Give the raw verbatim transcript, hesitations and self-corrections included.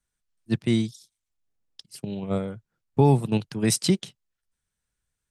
des pays qui sont euh, pauvres, donc touristiques,